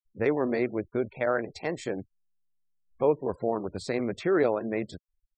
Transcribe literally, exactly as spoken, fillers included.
They were made with good care and intention. Both were formed with the same material and made to